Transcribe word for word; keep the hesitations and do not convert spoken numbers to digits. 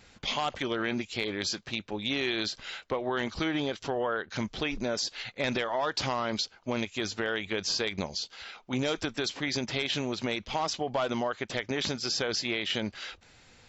popular indicators that people use, but we're including it for completeness, and there are times when it gives very good signals. We note that this presentation was made possible by the Market Technicians Association,